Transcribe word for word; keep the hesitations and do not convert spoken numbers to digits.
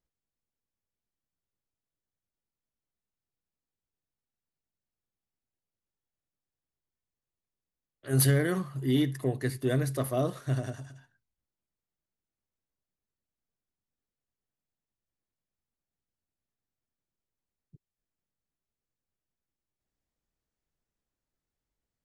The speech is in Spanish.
¿En serio? Y como que si te hubieran estafado.